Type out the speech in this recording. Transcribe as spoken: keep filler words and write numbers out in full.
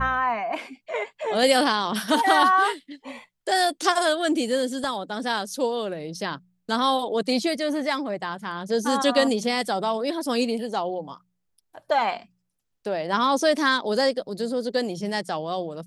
他哎、欸，我在钓他哦。对啊，但是他的问题真的是让我当下错愕了一下，然后我的确就是这样回答他，就是就跟你现在找到我，嗯、因为他从一零四找我嘛。对对，然后所以他我在我就说就跟你现在找我要我的